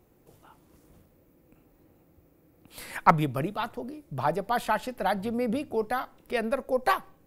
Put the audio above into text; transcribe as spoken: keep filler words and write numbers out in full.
अब ये बड़ी बात होगी, भाजपा शासित राज्य में भी कोटा के अंदर कोटा।